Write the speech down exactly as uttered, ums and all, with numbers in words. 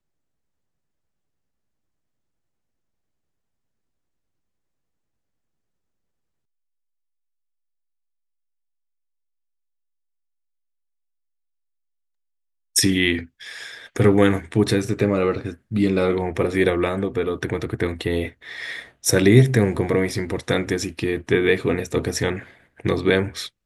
Sí, pero bueno, pucha, este tema la verdad que es bien largo como para seguir hablando, pero te cuento que tengo que salir, tengo un compromiso importante, así que te dejo en esta ocasión. Nos vemos.